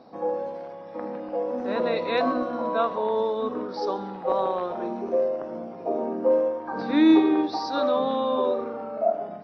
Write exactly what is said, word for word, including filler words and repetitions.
Eller enda vår som varit tusen år